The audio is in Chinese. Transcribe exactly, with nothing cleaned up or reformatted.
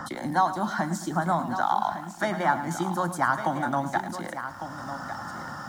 觉，你知道，我就很喜欢那种你知道被两个星座夹攻的那种感觉。夹攻的那种感觉。